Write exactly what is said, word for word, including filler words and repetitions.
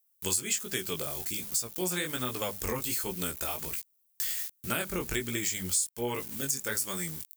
Vo zvyšku tejto dávky sa pozrieme na dva protichodné tábory. Najprv priblížim spor medzi tzv.